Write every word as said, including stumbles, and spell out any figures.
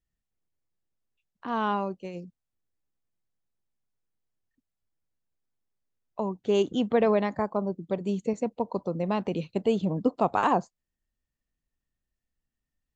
Ah, ok. Ok, y pero ven acá, cuando tú perdiste ese pocotón de materias que te dijeron tus papás.